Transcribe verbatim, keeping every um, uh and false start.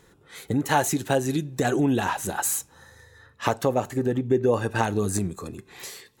یعنی تاثیرپذیری در اون لحظه است، حتی وقتی که داری بداهه پردازی میکنی.